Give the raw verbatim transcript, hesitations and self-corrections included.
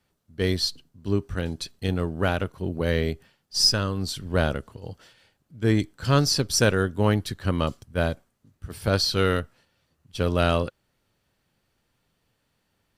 based blueprint in a radical way sounds radical. The concepts that are going to come up that Professor Jalal